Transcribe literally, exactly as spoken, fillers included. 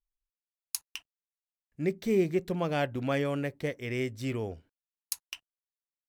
Nĩ kĩĩ gĩtũmaga nduma yoneke ĩrĩ njirũ?